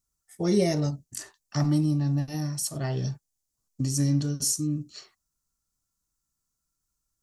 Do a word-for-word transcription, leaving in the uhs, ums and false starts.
Foi ela, a menina, né, a Soraya, dizendo assim,